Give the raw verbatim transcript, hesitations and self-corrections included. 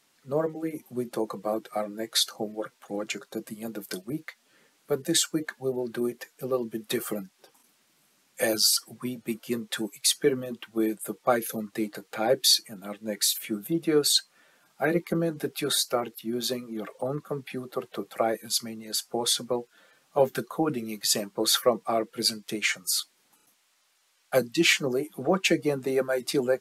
Normally, we talk about our next homework project at the end of the week, but this week we will do it a little bit different as we begin to experiment with the Python data types in our next few videos. I recommend that you start using your own computer to try as many as possible of the coding examples from our presentations. Additionally, watch again the M I T lecture